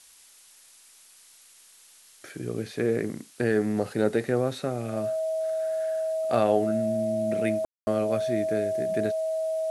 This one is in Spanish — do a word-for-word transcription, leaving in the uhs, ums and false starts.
Pues yo qué sé, eh, imagínate que vas a, a un rincón o algo así, te, te- tienes